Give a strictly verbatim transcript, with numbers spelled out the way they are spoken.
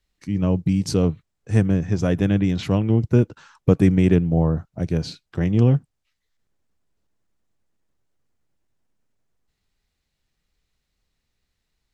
you know, beats of him and his identity and struggling with it, but they made it more, I guess, granular.